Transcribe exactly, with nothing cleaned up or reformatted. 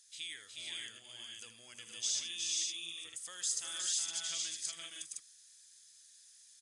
Here, here on, on the Morning Machine. For the first time, she's coming, coming through.